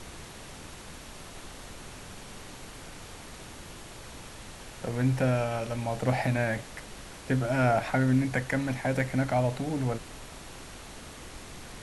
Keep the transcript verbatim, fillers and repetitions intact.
طب انت لما تروح هناك تبقى حابب ان انت تكمل حياتك هناك على طول ولا؟